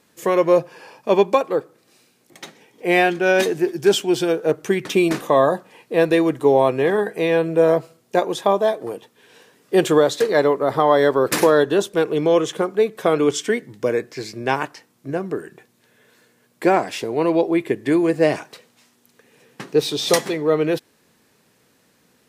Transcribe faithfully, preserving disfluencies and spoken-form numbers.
in front of a of a butler, and uh, th this was a, a preteen car, and they would go on there, and uh, that was how that went. Interesting. I don't know how I ever acquired this. Bentley Motors Company, Conduit Street, but it is not numbered. Gosh, I wonder what we could do with that. This is something reminiscent.